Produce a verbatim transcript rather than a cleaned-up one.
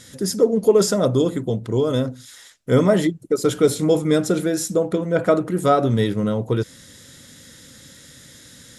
Tem sido algum colecionador que comprou, né? Eu imagino que essas coisas, esses movimentos às vezes se dão pelo mercado privado mesmo, né? Um